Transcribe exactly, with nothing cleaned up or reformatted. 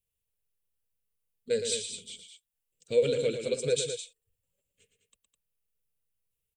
ماشي. هقول لك هقول لك خلاص ماشي.